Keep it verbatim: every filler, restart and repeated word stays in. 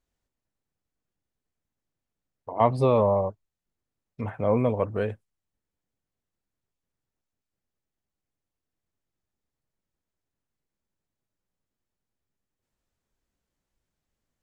محافظة. ما احنا قلنا الغربية.